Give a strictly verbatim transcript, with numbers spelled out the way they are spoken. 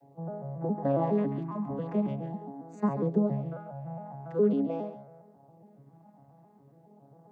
ऊपर वाले भी हम बोलते रहेगा सारे दुआएं पूरी में